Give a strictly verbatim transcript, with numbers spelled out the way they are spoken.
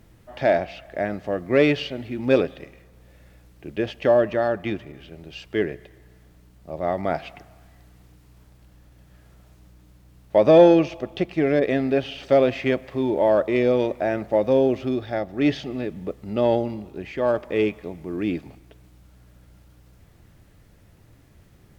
task and for grace and humility to discharge our duties in the spirit of our Master. For those particularly in this fellowship who are ill, and for those who have recently known the sharp ache of bereavement,